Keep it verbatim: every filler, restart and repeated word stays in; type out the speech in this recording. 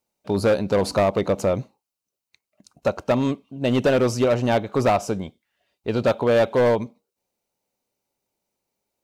pouze intelovská aplikace, tak tam není ten rozdíl až nějak jako zásadní. Je to takové jako